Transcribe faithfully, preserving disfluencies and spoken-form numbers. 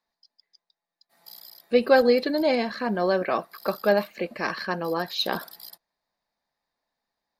Fe'i gwelir yn Ne a Chanol Ewrop, Gogledd Affrica a Chanol Asia.